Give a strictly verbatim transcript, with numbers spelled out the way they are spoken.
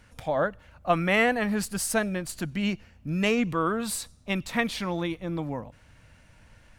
part, a man and his descendants to be neighbors intentionally in the world.